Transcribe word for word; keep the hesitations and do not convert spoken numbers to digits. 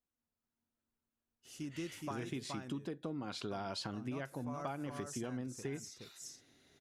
Es decir, si tú te tomas la sandía con pan, efectivamente